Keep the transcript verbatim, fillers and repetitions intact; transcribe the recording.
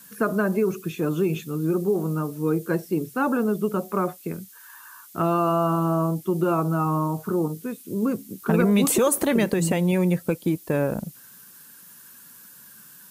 Одна девушка сейчас, женщина, завербована в И К семь Саблино, ждут отправки а, туда на фронт. То есть мы, когда медсестрами, то есть они у них какие-то...